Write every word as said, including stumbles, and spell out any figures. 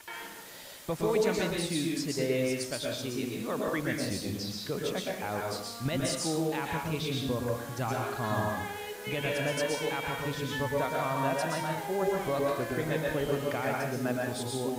Before we jump into today's specialty, if you are a pre-med student, go check out med school application book dot com. Again, that's med school application book dot com. That's my fourth book, the Pre-Med Playbook Guide to the Medical School